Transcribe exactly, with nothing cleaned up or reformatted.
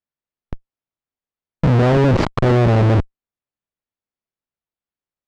Даллас, Колорадо.